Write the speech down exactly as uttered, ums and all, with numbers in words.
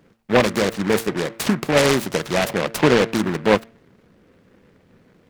One again, if you missed it, we had two plays. Again, if you ask me on Twitter at Dude in the Book,